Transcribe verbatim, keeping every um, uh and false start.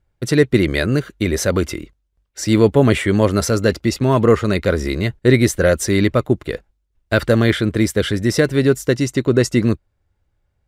переменных или событий. С его помощью можно создать письмо о брошенной корзине, регистрации или покупке. Automation триста шестьдесят ведет статистику достигнутых